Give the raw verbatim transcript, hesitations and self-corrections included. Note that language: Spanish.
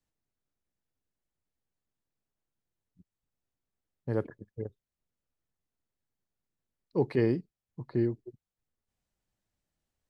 Mira, ok, ok, ok.